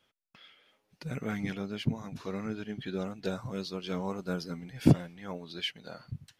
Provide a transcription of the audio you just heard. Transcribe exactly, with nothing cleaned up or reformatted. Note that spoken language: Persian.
در بنگلادش ما همکارانی داریم که دارند دهها هزار جوان را در زمینه فنی آموزش میدهند.